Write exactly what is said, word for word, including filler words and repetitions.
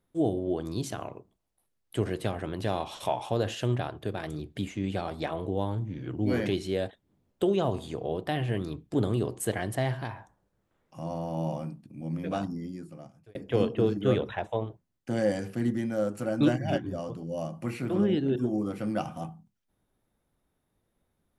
作物你想，就是叫什么叫好好的生长，对吧？你必须要阳光、雨露这对，些都要有，但是你不能有自然灾害，哦，我明对吧？白你的意思了。对，就就就就有台风。对，菲律宾的自然你灾害比你你说，较多，不适合对对对作物的生长哈。